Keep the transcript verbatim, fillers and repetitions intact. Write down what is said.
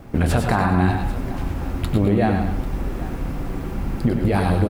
ราชการนะดูหรือยังหยุดยาวด้วย